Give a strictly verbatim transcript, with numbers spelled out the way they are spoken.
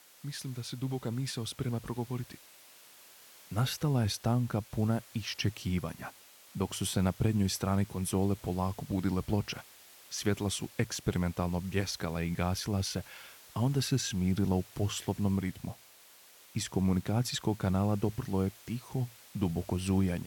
Mislim da se duboka misao sprema progovoriti. Nastala je stanka puna iščekivanja, dok su se na prednjoj strani konzole polako budile ploče. Svjetla su eksperimentalno bljeskala i gasila se, a onda se smirila u poslovnom ritmu. Iz komunikacijskog kanala doprlo je tiho, duboko zujanje.